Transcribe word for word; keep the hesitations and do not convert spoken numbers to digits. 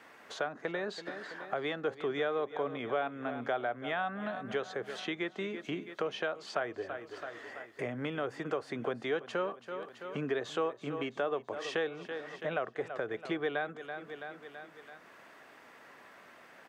Los Ángeles, habiendo estudiado con Iván Galamian, Joseph Szigeti y Tosha Seiden. En mil novecientos cincuenta y ocho ingresó invitado por Shell en la orquesta de Cleveland